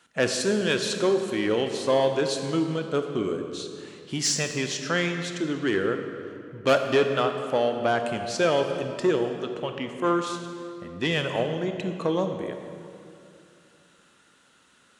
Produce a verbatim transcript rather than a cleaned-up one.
As soon as Schofield saw this movement of Hood's, he sent his trains to the rear, but did not fall back himself until the twenty-first, and then only to Columbia.